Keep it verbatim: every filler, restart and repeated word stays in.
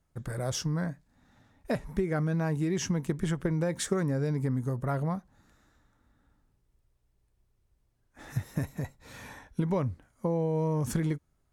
να περάσουμε. Ε, πήγαμε να γυρίσουμε και πίσω πενήντα έξι χρόνια, δεν είναι και μικρό πράγμα. Λοιπόν, ο θρυλικός